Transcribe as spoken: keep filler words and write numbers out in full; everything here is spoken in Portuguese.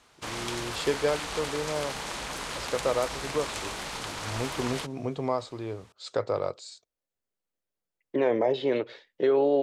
E chegar ali também na, nas Cataratas do Iguaçu. Muito, muito, muito massa ali, ó, as cataratas. Não, imagino. Eu